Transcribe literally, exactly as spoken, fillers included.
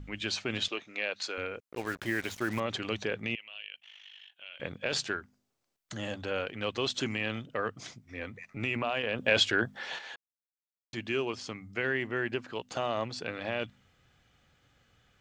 We just finished looking at, uh, over a period of three months, we looked at Nehemiah uh, and Esther. And, uh, you know, those two men, or men, Nehemiah and Esther, to deal with some very, very difficult times and had